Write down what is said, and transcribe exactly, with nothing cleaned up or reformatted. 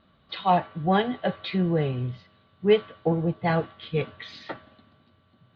Taught one of two ways, with or without kicks.